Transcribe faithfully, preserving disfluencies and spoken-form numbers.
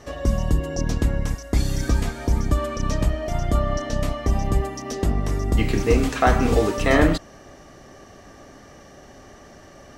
You can then tighten all the cams.